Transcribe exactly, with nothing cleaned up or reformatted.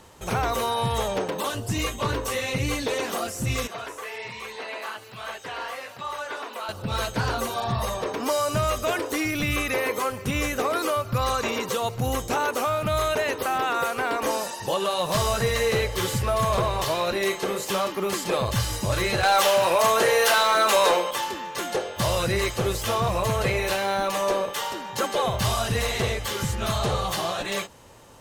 ধামো বঞ্চি বঞ্চেইলে হসি হসেইলে আত্মা যায় পরমাত্মা ধামো মন গণ্ঠিলি রে গণ্ঠি ধন করি জপুথা ধন রে তা নাম বল হরে কৃষ্ণ হরে কৃষ্ণ কৃষ্ণ হরে রাম হরে রাম হরে কৃষ্ণ হরে রাম জপ হরে কৃষ্ণ হরে